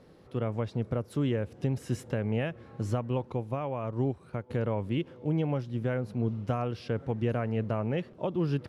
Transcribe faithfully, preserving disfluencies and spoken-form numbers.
która właśnie pracuje w tym systemie, zablokowała ruch hakerowi, uniemożliwiając mu dalsze pobieranie danych od użytkownika.